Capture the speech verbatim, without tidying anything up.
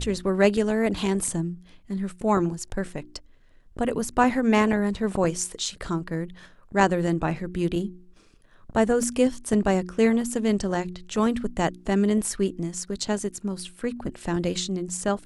features were regular and handsome, and her form was perfect. But it was by her manner and her voice that she conquered, rather than by her beauty. By those gifts and by a clearness of intellect, joined with that feminine sweetness which has its most frequent foundation in self